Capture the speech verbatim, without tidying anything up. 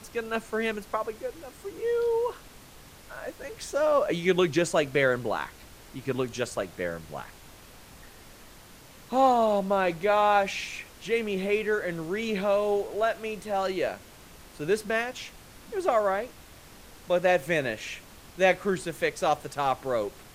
It's good enough for him. It's probably good enough for you. I think so. You could look just like Baron Black. You could look just like Baron Black. Oh my gosh. Jamie Hayter and Riho, let me tell you. So this match, it was all right. But that finish, that crucifix off the top rope.